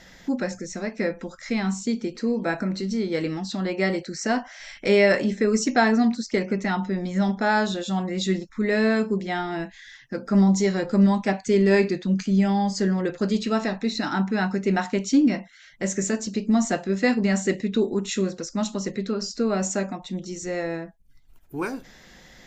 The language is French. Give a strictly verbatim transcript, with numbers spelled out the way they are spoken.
Ou parce que c'est vrai que pour créer un site et tout, bah comme tu dis, il y a les mentions légales et tout ça. Et euh, il fait aussi par exemple tout ce qui est le côté un peu mise en page, genre les jolies couleurs ou bien euh, euh, comment dire, euh, comment capter l'œil de ton client selon le produit. Tu vas faire plus un peu un côté marketing. Est-ce que ça typiquement ça peut faire ou bien c'est plutôt autre chose? Parce que moi je pensais plutôt plutôt à ça quand tu me disais. euh, Ouais,